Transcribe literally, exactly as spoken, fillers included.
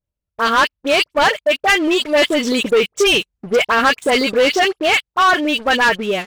अहाँ केक पर एकटा नीक मैसेज लिख दैत छी जे अहाँक सेलिब्रेशन के और नीक बना दिए।